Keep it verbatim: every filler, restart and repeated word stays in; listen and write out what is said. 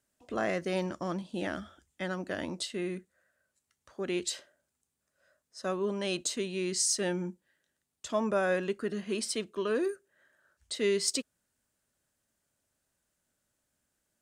layer then on here, and I'm going to put it, so we'll need to use some Tombow liquid adhesive glue to stick